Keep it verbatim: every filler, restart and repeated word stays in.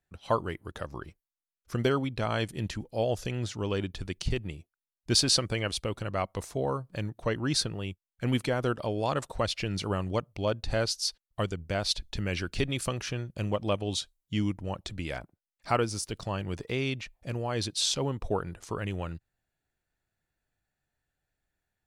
heart rate recovery. From there, we dive into all things related to the kidney. This is something I've spoken about before and quite recently, and we've gathered a lot of questions around what blood tests are the best to measure kidney function and what levels you would want to be at. How does this decline with age, and why is it so important for anyone